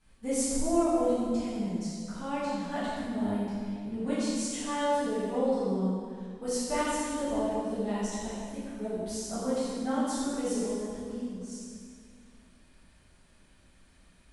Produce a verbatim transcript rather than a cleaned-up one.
This horrible lieutenant, cart and hut combined, in which his childhood had rolled along, was fastened to the bottom of the mast by thick ropes, of which the knots were visible at the wheels.